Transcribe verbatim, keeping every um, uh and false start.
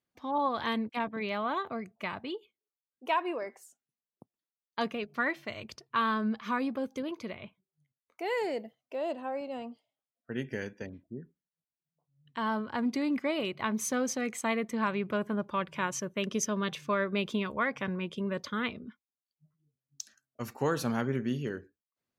Paul and Gabriella or Gabby? Gabby works. Okay, perfect. Um, how are you both doing today? Good, good. How are you doing? Pretty good, thank you. Um, I'm doing great. I'm so, so excited to have you both on the podcast. So thank you so much for making it work and making the time. Of course, I'm happy to be here.